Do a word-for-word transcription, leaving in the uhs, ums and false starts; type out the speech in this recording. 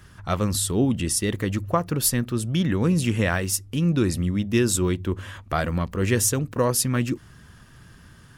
avançou de cerca de quatrocentos bilhões de reais em dois mil e dezoito para uma projeção próxima de